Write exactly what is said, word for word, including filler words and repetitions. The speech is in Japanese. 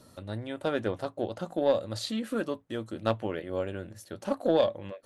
何を食べてもタコタコは、ま、シーフードってよくナポレ言われるんですけど、タコは、うん、なんか